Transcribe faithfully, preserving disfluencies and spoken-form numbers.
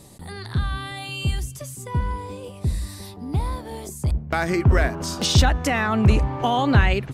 I hate rats. Shut down the all-night